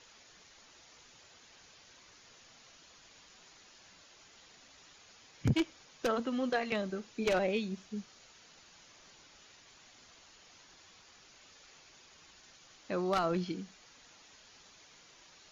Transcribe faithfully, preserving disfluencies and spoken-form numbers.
Todo mundo olhando. Pior é isso. É o auge.